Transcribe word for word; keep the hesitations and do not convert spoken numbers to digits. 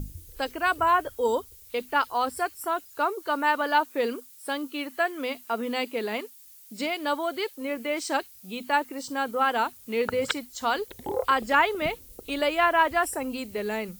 तकरा बाद ओ एकटा औसतसँ कम कमायवला फिल्म संकीर्तनमे अभिनय कयलनि जे नवोदित निर्देशक गीता कृष्णा द्वारा निर्देशित छल आ जाहिमे इलैयाराजा सङ्गीत देलनि।